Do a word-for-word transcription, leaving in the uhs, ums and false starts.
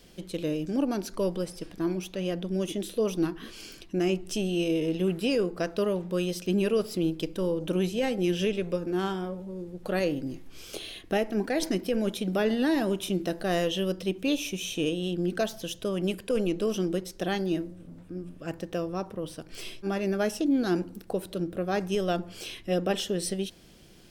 жителей Мурманской области, потому что, я думаю, очень сложно найти людей, у которых бы, если не родственники, то друзья, не жили бы на Украине. Поэтому, конечно, тема очень больная, очень такая животрепещущая, и мне кажется, что никто не должен быть в стороне от этого вопроса. Марина Васильевна Ковтун проводила большое совещание